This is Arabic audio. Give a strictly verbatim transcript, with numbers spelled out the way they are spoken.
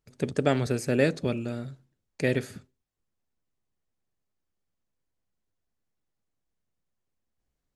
كنت بتابع مسلسلات ولا كارف؟